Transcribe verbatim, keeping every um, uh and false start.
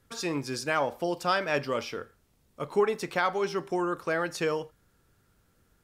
Parsons is now a full-time edge rusher. According to Cowboys reporter Clarence Hill,